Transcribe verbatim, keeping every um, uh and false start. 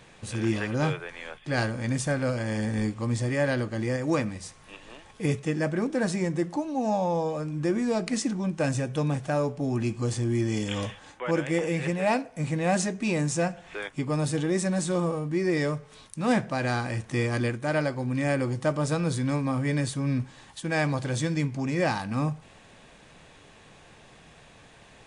sería, ¿verdad? Detenido, claro, en esa eh, comisaría de la localidad de Güemes. Uh-huh. este, la pregunta es la siguiente, ¿cómo, debido a qué circunstancia toma estado público ese video? Bueno, porque en, en general en general se piensa sí. que cuando se realizan esos videos no es para este, alertar a la comunidad de lo que está pasando, sino más bien es, un, es una demostración de impunidad, ¿no?